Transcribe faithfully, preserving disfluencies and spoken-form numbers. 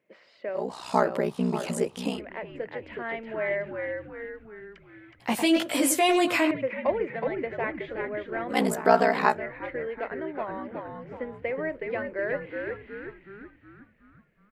so heartbreaking because it came at such a time where, where, where, where I think his family kind of has always been like this, actually, where Rome and his brother have truly gotten along since they were younger.